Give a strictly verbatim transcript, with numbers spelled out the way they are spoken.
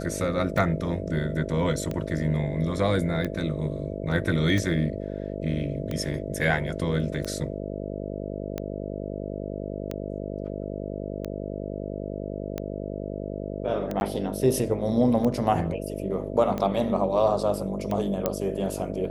estar al tanto de, de todo eso, porque si no lo sabes, nadie te lo, nadie te lo dice y, y, y se, se daña todo el texto. Claro, me imagino. Sí, sí, como un mundo mucho más específico. Bueno, también los abogados allá hacen mucho más dinero, así que tiene sentido.